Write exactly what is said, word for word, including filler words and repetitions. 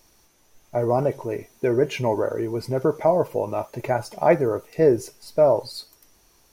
Ironically, the original Rary was never powerful enough to cast either of his spells.